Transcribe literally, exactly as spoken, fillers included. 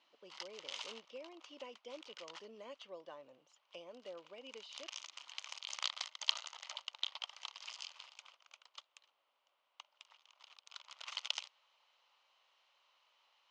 graded and guaranteed identical to natural diamonds, and they're ready to ship.